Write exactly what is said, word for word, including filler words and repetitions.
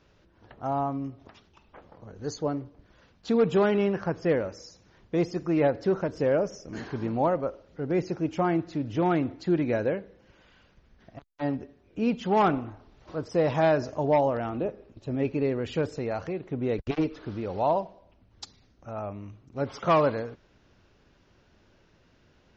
um, or this one, two adjoining chatzeros. Basically, you have two chatzeros. I mean, it could be more, but we're basically trying to join two together. And each one, let's say, has a wall around it to make it a reshus hayachid. It could be a gate, it could be a wall. Um, let's call it a